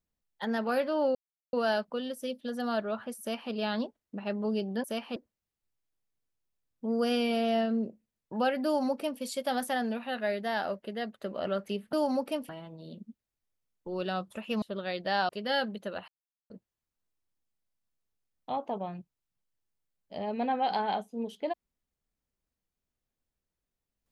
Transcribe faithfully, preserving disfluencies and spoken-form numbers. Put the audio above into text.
انا برضو كل صيف لازم اروح الساحل، يعني بحبه جدا ساحل. وبرضو ممكن في الشتاء مثلا نروح الغردقة او كده، بتبقى لطيفة. وممكن في يعني، ولما بتروحي في الغردقة او كده بتبقى حلوة. اه طبعا. آه، ما انا بقى اصل المشكله